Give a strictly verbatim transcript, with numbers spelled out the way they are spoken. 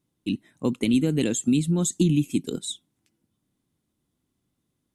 obtenido de los mismos ilícitos.